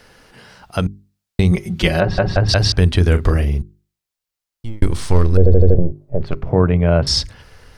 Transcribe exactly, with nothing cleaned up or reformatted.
Amazing guests has been to their brain. Thank you for listening and supporting us.